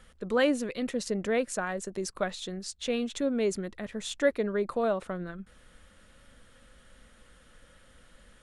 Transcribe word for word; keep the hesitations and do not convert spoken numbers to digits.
The blaze of interest in Drake's eyes at these questions changed to amazement at her stricken recoil from them.